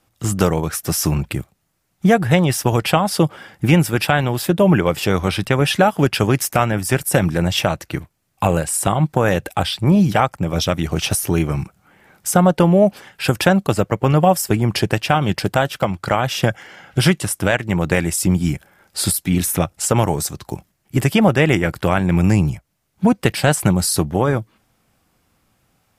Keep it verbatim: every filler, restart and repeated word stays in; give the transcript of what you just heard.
здорових стосунків. Як геній свого часу, він, звичайно, усвідомлював, що його життєвий шлях, вочевидь, стане взірцем для нащадків. Але сам поет аж ніяк не вважав його щасливим. Саме тому Шевченко запропонував своїм читачам і читачкам краще життєствердні моделі сім'ї, суспільства, саморозвитку. І такі моделі є актуальними нині. Будьте чесними з собою,